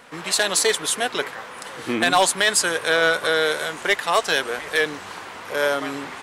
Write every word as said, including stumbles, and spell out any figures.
Die zijn nog steeds besmettelijk. Mm-hmm. En als mensen uh, uh, een prik gehad hebben en um,